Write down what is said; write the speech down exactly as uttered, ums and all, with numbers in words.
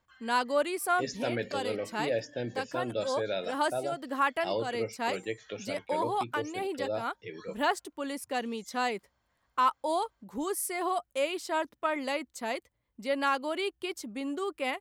नागोरीसँ भेंट करैत छथि तखन ओ रहस्योद्घाटन करैत छथि जे ओहो अन्यहि जकाँ भ्रष्ट पुलिसकर्मी छथि, आ ओ घूस सेहो एहि शर्त पर लैत छथि जे नागोरी किछु बिन्दुकेँ